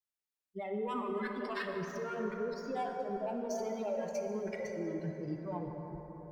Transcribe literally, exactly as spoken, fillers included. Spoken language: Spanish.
La vida monástica floreció en Rusia centrándose en la oración y el crecimiento espiritual.